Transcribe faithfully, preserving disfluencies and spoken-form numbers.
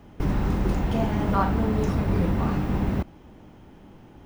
แกน็อตมันมีคนอื่นว่ะ